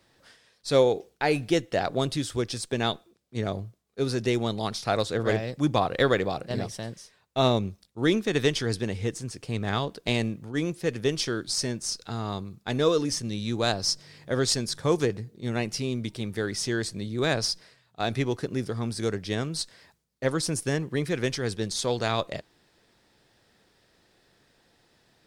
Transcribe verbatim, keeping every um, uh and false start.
So I get that. one two Switch, it's been out, you know, it was a day one launch title, so everybody, right. we bought it. Everybody bought it. That makes know? sense. Um, Ring Fit Adventure has been a hit since it came out, and Ring Fit Adventure since, um, I know at least in the U S, ever since COVID, you know, nineteen became very serious in the U S, uh, and people couldn't leave their homes to go to gyms, ever since then, Ring Fit Adventure has been sold out at